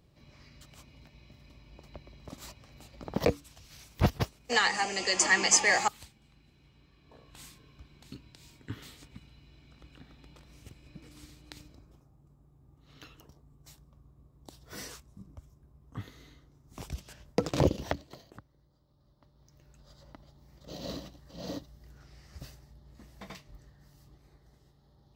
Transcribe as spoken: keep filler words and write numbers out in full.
Not having a good time at Spirit Hall.